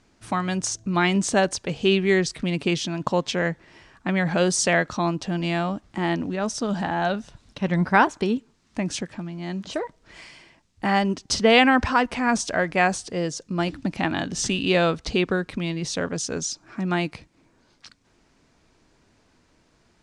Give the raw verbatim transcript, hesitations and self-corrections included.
Performance mindsets, behaviors, communication, and culture. I'm your host, Sarah Colantonio, and we also have Kedron Crosby. Thanks for coming in. Sure. And today on our podcast, our guest is Mike McKenna, the C E O of Tabor Community Services. Hi, Mike.